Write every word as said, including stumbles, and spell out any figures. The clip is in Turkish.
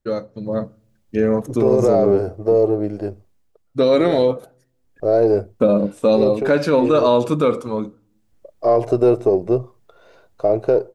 aklıma Game of Thrones Doğru dedi. abi. Doğru bildin. Doğru mu? Aynen. Tamam, sağ Yo, ol abi. çok Kaç oldu? iyiydi. Altı dört mü oldu? altı dört oldu. Kanka